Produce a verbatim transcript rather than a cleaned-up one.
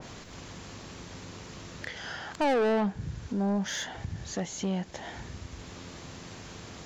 Алло, муж, сосед.